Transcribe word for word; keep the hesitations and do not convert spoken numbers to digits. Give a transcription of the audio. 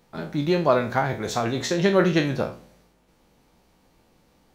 PDM वारनि खां हिकिड़े साल जी एक्सटेंशन वठी छॾियूं था।